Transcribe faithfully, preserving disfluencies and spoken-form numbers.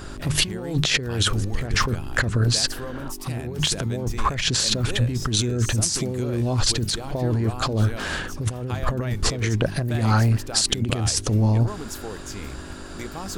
A few old chairs with patchwork covers, on which the more precious stuff to be preserved had slowly lost its quality of color without imparting pleasure to any eye, stood against the wall.